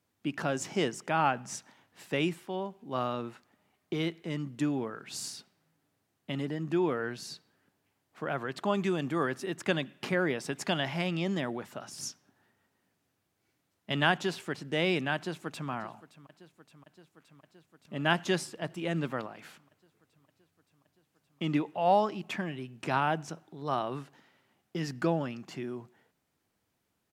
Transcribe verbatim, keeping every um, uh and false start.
because his, God's, faithful love, it endures. And it endures forever. It's going to endure. It's, it's going to carry us. It's going to hang in there with us. And not just for today and not just for tomorrow. And not just at the end of our life. Into all eternity, God's love is going to